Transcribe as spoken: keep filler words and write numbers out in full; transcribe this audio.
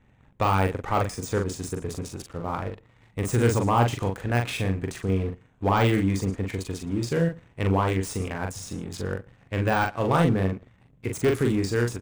by the products and services that businesses provide. And so there's a logical connection between why you're using Pinterest as a user and why you're seeing ads as a user. And that alignment, it's good for users,